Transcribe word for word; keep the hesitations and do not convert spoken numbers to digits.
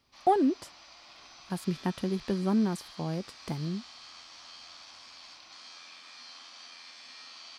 Und, was mich natürlich besonders freut, denn